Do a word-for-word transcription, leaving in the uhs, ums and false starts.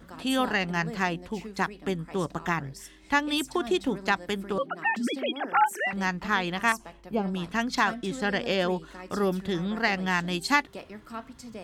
ที่แรงงานไทยถูกจับเป็นตัวประกันทั้งนี้ผู้ที่ถูกจับเป็นตัวแรงงานไทยนะคะยังมีทั้งชาวอิสราเอลรวมถึงแรงงานในชาติ